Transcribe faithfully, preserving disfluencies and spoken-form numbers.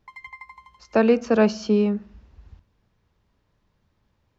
столица россии